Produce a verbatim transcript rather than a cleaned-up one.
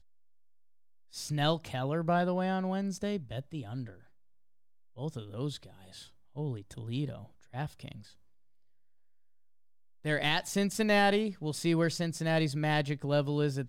Snell Keller, by the way, on Wednesday, bet the under. Both of those guys. Holy Toledo. DraftKings. They're at Cincinnati. We'll see where Cincinnati's magic level is at